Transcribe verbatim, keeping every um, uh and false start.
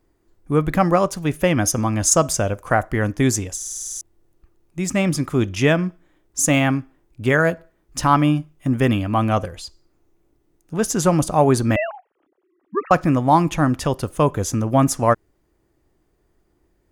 who have become relatively famous among a subset of craft beer enthusiasts. These names include Jim, Sam, Garrett, Tommy, and Vinny, among others. The list is almost always a male, reflecting the long-term tilt of focus in the once large